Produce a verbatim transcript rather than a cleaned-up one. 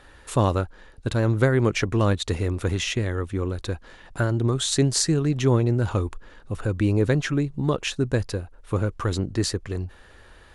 Father, that I am very much obliged to him for his share of your letter, and most sincerely join in the hope of her being eventually much the better for her present discipline.